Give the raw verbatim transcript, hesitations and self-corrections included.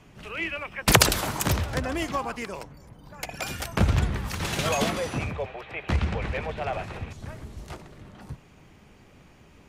Destruido el objetivo. Enemigo abatido. U A V sin combustible. Volvemos a la base.